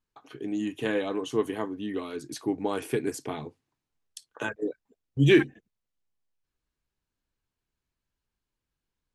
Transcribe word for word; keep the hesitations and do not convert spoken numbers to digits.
in the U K. I'm not sure if you have with you guys. It's called MyFitnessPal. And you do.